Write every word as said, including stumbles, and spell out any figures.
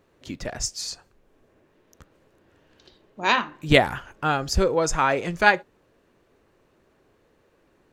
Q tests. Wow. Yeah. Um, so it was high. In fact,